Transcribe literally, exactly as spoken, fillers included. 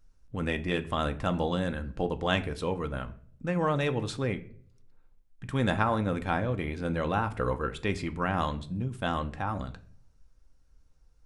When they did finally tumble in and pull the blankets over them, they were unable to sleep. Between the howling of the coyotes and their laughter over Stacy Brown's newfound talent.